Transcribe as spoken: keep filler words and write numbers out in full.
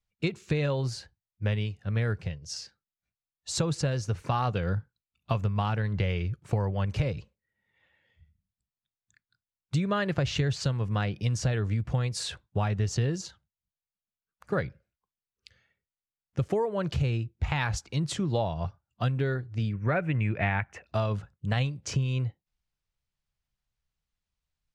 It fails many Americans. So says the father of the modern day four oh one k. Do you mind if I share some of my insider viewpoints why this is? Great. The four oh one k passed into law under the Revenue Act of nineteen